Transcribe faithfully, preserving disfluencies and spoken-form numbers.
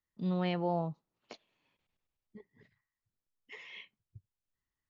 nuevo.